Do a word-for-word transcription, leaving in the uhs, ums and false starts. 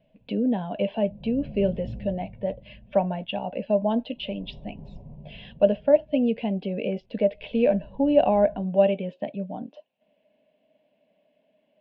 do now if I do feel disconnected from my job, if I want to change things? Well, the first thing you can do is to get clear on who you are and what it is that you want.